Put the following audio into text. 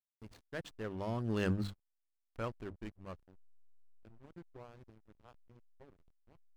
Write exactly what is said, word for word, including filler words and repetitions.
They stretched their long limbs, felt their big muscles, and wondered why they were not being told.